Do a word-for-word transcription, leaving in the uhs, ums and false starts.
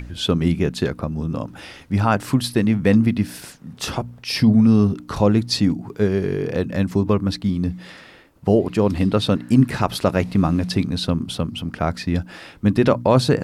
som ikke er til at komme udenom. Vi har et fuldstændig vanvittigt top-tunet kollektiv øh, af, af en fodboldmaskine, hvor Jordan Henderson indkapsler rigtig mange af tingene, som, som, som Clark siger. Men det, der også